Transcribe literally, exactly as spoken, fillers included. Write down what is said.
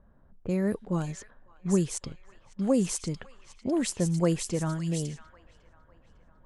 There it was, wasted, wasted, worse than wasted on me.